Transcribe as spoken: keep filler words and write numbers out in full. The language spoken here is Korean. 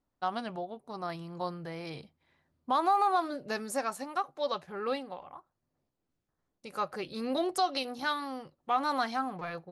라면을 먹었구나인 건데, 바나나 남- 냄새가 생각보다 별로인 거 알아? 그러니까 그 인공적인 향, 바나나 향 말고